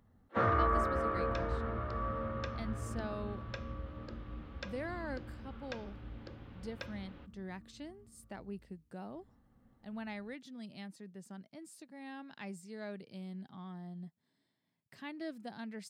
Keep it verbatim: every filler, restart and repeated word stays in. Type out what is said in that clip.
I thought this was a great question. And so there are a couple different directions that we could go. And when I originally answered this on Instagram, I zeroed in on kind of the under,